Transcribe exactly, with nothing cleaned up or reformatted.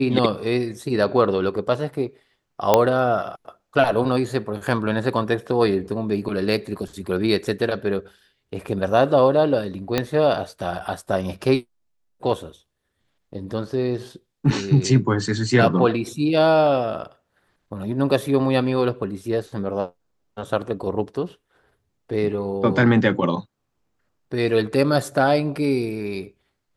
Sí, no, eh, sí, de acuerdo. Lo que pasa es que ahora, claro, uno dice, por ejemplo, en ese contexto, oye, tengo un vehículo eléctrico, ciclovía, etcétera, pero es que en verdad ahora la delincuencia hasta, hasta en skate cosas. Entonces, Sí, eh, pues eso es la cierto. policía, bueno, yo nunca he sido muy amigo de los policías, en verdad, son arte corruptos, pero, Totalmente de acuerdo. pero el tema está en que